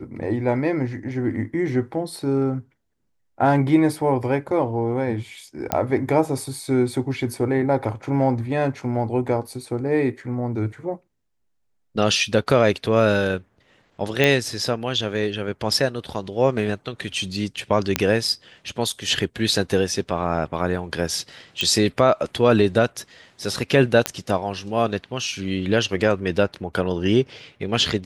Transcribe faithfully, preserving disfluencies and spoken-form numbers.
Mais il a même je- je- eu, je pense, euh, un Guinness World Record, ouais, ouais, je- avec, grâce à ce, ce, ce coucher de soleil-là, car tout le monde vient, tout le monde regarde ce soleil, et tout le monde, tu vois. Non, je suis d'accord avec toi. euh, En vrai, c'est ça. Moi, j'avais j'avais pensé à un autre endroit, mais maintenant que tu dis, tu parles de Grèce, je pense que je serais plus intéressé par par aller en Grèce. Je sais pas, toi, les dates, ça serait quelle date qui t'arrange? Moi, honnêtement, je suis là, je regarde mes dates, mon calendrier, et moi, je serais